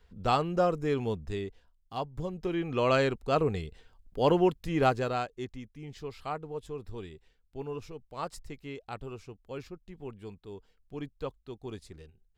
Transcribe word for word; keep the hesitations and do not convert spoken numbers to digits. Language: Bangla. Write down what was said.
দানদারদের মধ্যে আভ্যন্তরীণ লড়াইয়ের কারণে পরবর্তী রাজারা এটি তিনশো ষাট বছর ধরে পনেরোশো পাঁচ থেকে আঠারোশো পঁয়ষট্টি পর্যন্ত পরিত্যক্ত করেছিলেন